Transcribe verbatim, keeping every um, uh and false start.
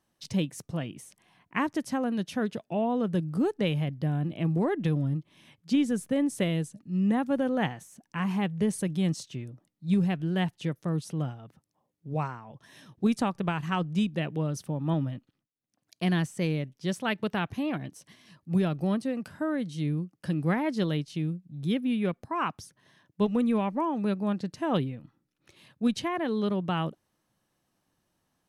takes place. After telling the church all of the good they had done and were doing, Jesus then says, "Nevertheless, I have this against you. You have left your first love." Wow. We talked about how deep that was for a moment. And I said, just like with our parents, we are going to encourage you, congratulate you, give you your props. But when you are wrong, we're going to tell you. We chatted a little about